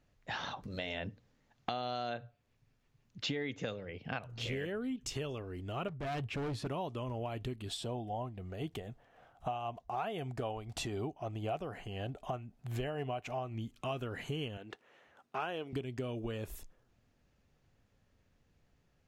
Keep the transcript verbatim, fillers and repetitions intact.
Oh man, uh, Jerry Tillery. I don't care. Jerry Tillery, not a bad choice at all. Don't know why it took you so long to make it. Um, I am going to, on the other hand, on very much on the other hand, I am going to go with